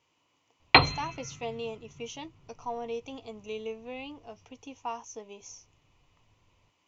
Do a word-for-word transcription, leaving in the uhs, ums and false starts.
The staff is friendly and efficient, accommodating and delivering a pretty fast service.